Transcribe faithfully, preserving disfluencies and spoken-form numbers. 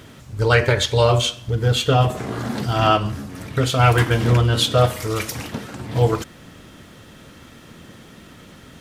the latex gloves with this stuff. Um, Chris and I, we've been doing this stuff for over